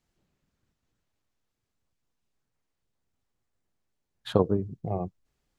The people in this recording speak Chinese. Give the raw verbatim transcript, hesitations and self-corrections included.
手臂啊。